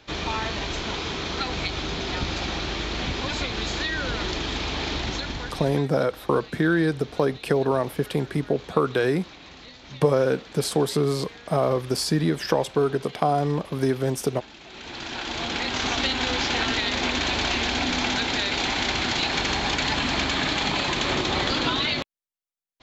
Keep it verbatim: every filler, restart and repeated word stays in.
car that's coming. Okay. Also, is there, is there claimed that for a period the plague killed around fifteen people per day, but the sources of the city of Strasbourg at the time of the events did not.